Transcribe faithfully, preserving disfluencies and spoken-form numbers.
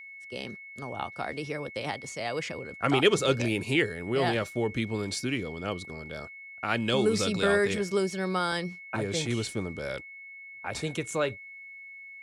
game in the wild card to hear what they had to say. I wish I would have. I mean, it was ugly in here, and we yeah. only have four people in the studio when that was going down. I know Lucy it was ugly Burge out there. was losing her mind. I yeah, think, she was feeling bad. I think it's like